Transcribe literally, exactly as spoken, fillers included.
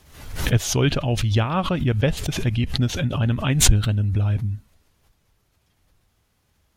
Es sollte auf Jahre ihr bestes Ergebnis in einem Einzelrennen bleiben.